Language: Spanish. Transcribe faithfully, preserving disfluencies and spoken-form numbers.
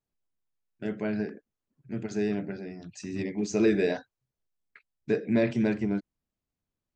Me parece, me parece bien, me parece bien. Sí, sí, me gusta la idea. De, Melkin, Melkin, Melkin.